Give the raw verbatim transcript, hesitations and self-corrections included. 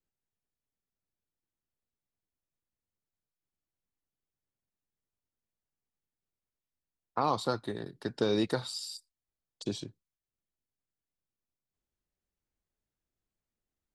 Ah, o sea, que, que te dedicas. Sí, sí.